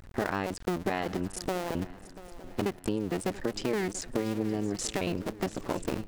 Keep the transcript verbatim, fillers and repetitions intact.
Her eyes were red and swollen, and it seemed as if her tears were even then restrained with difficulty.